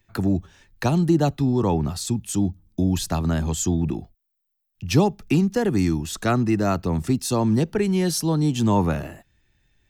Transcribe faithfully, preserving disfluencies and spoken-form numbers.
kandidatúrou na sudcu ústavného súdu. Job interview s kandidátom Ficom neprinieslo nič nové.